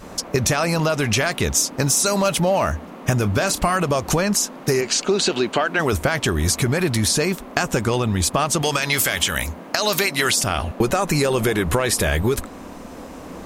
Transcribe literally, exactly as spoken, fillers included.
Italian leather jackets, and so much more. And the best part about Quince, they exclusively partner with factories committed to safe, ethical, and responsible manufacturing. Elevate your style without the elevated price tag with